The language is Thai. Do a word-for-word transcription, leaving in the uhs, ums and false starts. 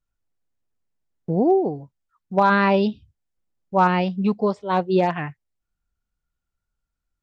โอ้วายวายยูโกสลาเวียค่ะ